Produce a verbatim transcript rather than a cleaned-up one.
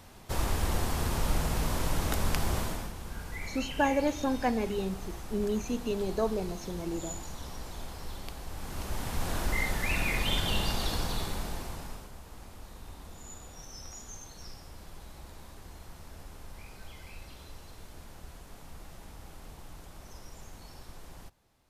Sus padres son canadienses y Missy tiene doble nacionalidad.